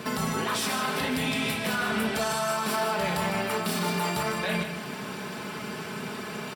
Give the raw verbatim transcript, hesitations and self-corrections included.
Lasciatemi cantare.